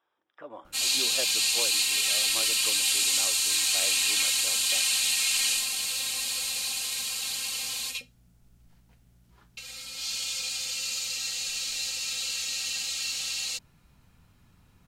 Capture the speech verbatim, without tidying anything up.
Come on, you have the point. Uh, market commentator now saying buying rumor sells back.